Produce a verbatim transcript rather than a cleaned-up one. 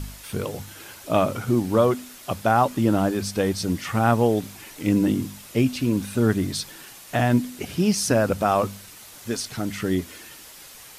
Phil, uh, who wrote about the United States and traveled in the eighteen thirties. And he said about this country,